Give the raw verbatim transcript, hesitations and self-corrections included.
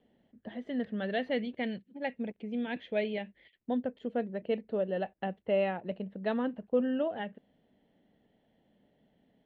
تحس ان في المدرسة دي كان اهلك مركزين معاك شوية، مامتك تشوفك ذاكرت ولا لأ بتاع، لكن في الجامعة انت كله اعت-